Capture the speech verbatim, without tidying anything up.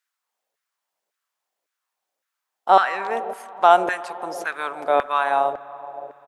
A, evet. Ben de en çok onu seviyorum galiba ya.